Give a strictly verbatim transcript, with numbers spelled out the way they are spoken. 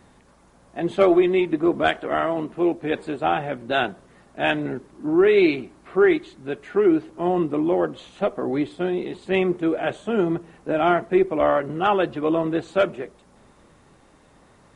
And so we need to go back to our own pulpits, as I have done, and re-preach the truth on the Lord's Supper. We seem to assume that our people are knowledgeable on this subject.